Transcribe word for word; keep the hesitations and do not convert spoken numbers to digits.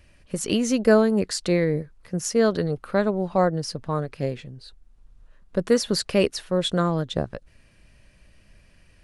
His easygoing exterior concealed an incredible hardness upon occasions, but this was Kate's first knowledge of it.